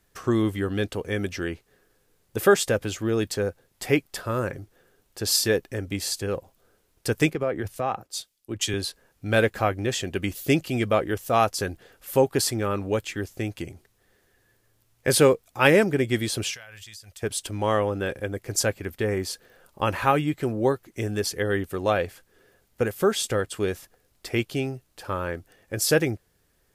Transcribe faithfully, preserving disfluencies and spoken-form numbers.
improve your mental imagery, the first step is really to take time to sit and be still, to think about your thoughts, which is metacognition, to be thinking about your thoughts and focusing on what you're thinking. And so I am going to give you some strategies and tips tomorrow and the, and the consecutive days on how you can work in this area of your life. But it first starts with taking time and setting